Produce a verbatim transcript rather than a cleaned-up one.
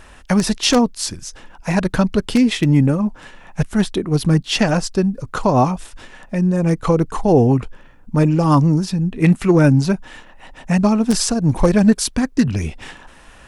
I was at Schultz's. I had a complication, you know. At first it was my chest and a cough, and then I caught a cold, my lungs and influenza, and all of a sudden, quite unexpectedly,